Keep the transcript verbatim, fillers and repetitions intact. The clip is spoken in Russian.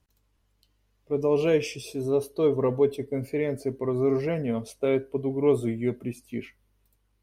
Продолжающийся застой в работе Конференции по разоружению ставит под угрозу ее престиж.